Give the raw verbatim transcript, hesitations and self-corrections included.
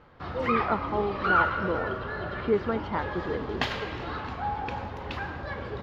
to a whole lot more. Here's my chat with Lindy.